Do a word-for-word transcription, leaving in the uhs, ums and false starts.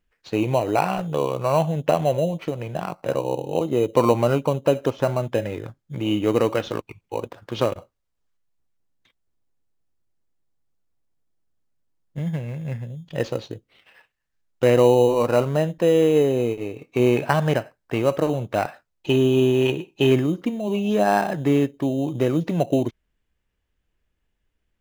Seguimos hablando, no nos juntamos mucho ni nada, pero oye, por lo menos el contacto se ha mantenido. Y yo creo que eso es lo que importa, tú sabes. Ujú, ujú, es así. Pero realmente, eh, ah, mira, te iba a preguntar, eh, el último día de tu, del último curso,